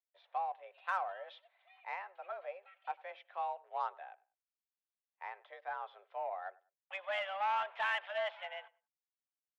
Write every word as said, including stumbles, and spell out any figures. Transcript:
Fawlty Towers, and the movie A Fish Called Wanda. And two thousand four. We've waited a long time for this, and it